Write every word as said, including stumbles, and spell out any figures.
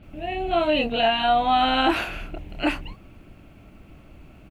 ไม่เอาอีกแล้วอ่ะ